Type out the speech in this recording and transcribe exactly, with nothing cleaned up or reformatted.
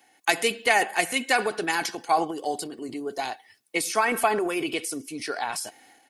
I think that I think that what the Magic will probably ultimately do with that is try and find a way to get some future assets.